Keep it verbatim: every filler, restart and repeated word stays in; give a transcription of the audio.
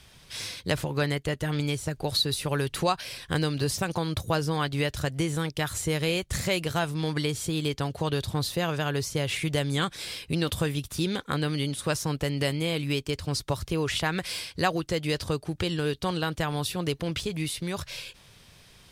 La fourgonnette a terminé sa course sur le toit. Un homme de cinquante-trois ans a dû être désincarcéré. Très gravement blessé, il est en cours de transfert vers le C H U d'Amiens. Une autre victime, un homme d'une soixantaine d'années, a lui été transporté au Cham. La route a dû être coupée le temps de l'intervention des pompiers du S M U R.